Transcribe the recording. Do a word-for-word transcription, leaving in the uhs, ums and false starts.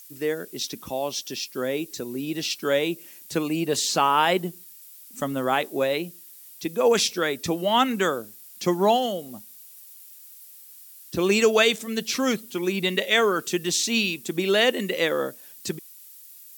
there is to cause to stray, to lead astray, to lead aside from the right way, to go astray, to wander, to roam, to lead away from the truth, to lead into error, to deceive, to be led into error, to be